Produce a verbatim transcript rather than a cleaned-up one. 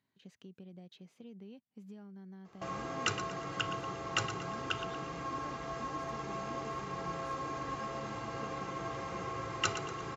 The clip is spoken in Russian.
передачи среды сделано на